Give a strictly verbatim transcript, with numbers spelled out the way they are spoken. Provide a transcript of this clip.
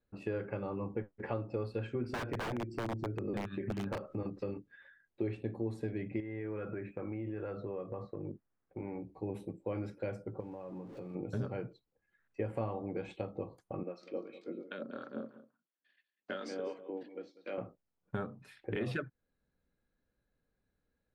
manche, keine Ahnung, Bekannte aus der Schulzeit, die eingezogen sind oder nicht wirklich hatten und dann durch eine große W G oder durch Familie oder so einfach so einen, einen großen Freundeskreis bekommen haben und dann ist Ja, halt die Erfahrung der Stadt doch anders, glaube ich. Also, ja, ja, ja. Ja, mehr safe. aufgehoben ist, ja, Ja. Ja, ich genau. habe